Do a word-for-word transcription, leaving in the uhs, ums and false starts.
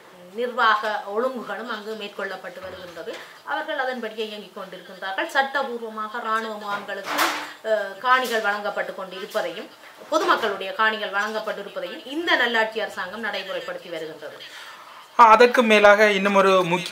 நிர்வாக ஒழுங்குகளும் அங்கு மேற்கொள்ளப்பட்டு வருகின்றது. அவர்கள் அதன்படியே இயங்கிக் கொண்டிருக்கின்றார்கள். சட்டபூர்வமாக இராணுவ முகாம்களுக்கு காணிகள் வழங்கப்பட்டு கொண்டிருப்பதையும் பொதுமக்களுடைய காணிகள் வழங்கப்பட்டிருப்பதையும் இந்த நல்லாட்சி அரசாங்கம் நடைமுறைப்படுத்தி வருகின்றது. அதற்கு மேலாக இன்னும் ஒரு முக்கிய